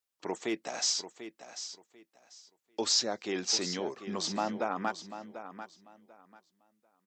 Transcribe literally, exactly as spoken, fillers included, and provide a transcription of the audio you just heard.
profetas, profetas, profetas. O sea que el Señor nos manda a amar.